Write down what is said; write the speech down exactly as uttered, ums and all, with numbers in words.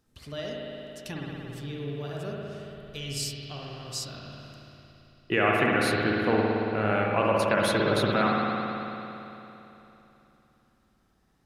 play, to kind of review or whatever, is R R R seven. Yeah, I think that's a good call. Uh, I'd like to go and see what that's about.